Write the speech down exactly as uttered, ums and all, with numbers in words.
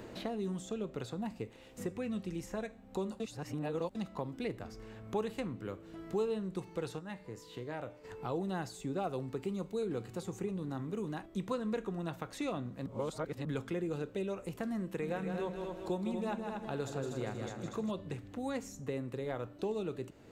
ya de un solo personaje. Se pueden utilizar con asignaciones completas. Por ejemplo, pueden tus personajes llegar a una ciudad o un pequeño pueblo que está sufriendo una hambruna y pueden ver como una facción. Los clérigos de Pelor están entregando comida a los aldeanos y como después de entregar todo lo que